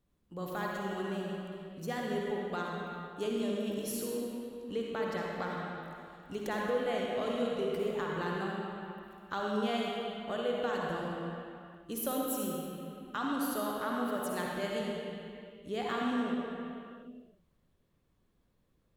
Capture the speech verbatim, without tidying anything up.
Bafaju mone dia lepokpa yenye isu lekpajakpa likadole oyo degré ablano aunye olebadon isonti amuso amu ventilateri ye amu